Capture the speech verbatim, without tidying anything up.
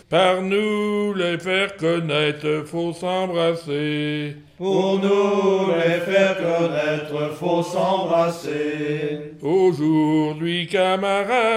Par nous les faire connaître, faut s'embrasser. Pour nous les faire connaître, faut s'embrasser. Aujourd'hui, camarades,